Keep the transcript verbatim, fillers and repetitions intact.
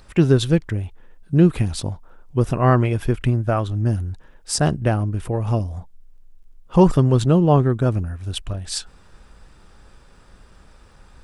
After this victory, Newcastle, with an army of fifteen thousand men, sat down before Hull. Hotham was no longer governor of this place.